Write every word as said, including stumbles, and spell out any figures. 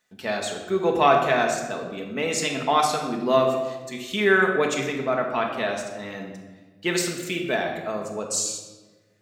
Podcast or Google Podcasts. That would be amazing and awesome. We'd love to hear what you think about our podcast and give us some feedback of what's